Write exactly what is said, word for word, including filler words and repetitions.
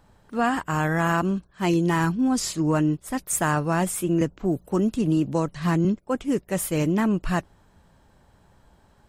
ว่าอารามให้นาหัวสวนสัตว์สาวาสิงและผู้คนที่นี่บ่ทันก็ถูกกระแสน้ำพัด